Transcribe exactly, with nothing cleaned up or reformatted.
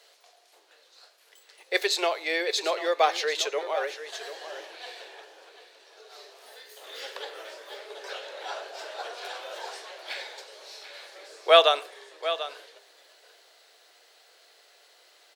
If it's not you, it's, it's not, not your battery, so don't worry. Battery, so don't worry. Well done. Well done.